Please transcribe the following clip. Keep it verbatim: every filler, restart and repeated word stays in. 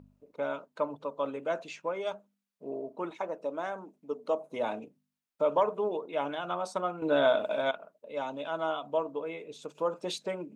ك كمتطلبات شوية، وكل حاجة تمام بالضبط يعني. فبرضه يعني أنا مثلًا آآ يعني أنا برضه إيه الsoftware testing